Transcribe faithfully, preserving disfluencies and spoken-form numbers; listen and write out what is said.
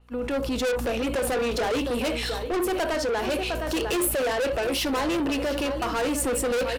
Pluto की जो पहली तस्वीर जारी की है उनसे पता चला है कि इस सियारे पर शुमाली अमेरिका के पहाड़ी सिलसिले